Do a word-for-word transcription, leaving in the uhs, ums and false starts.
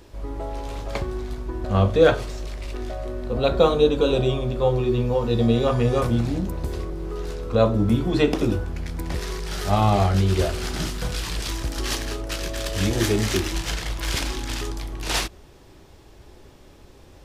Ha, betul lah. Kat belakang dia ada colouring, nanti korang boleh tengok dia ada merah, merah, biru, kelabu, biru center. Ha, ni dia. Biru center.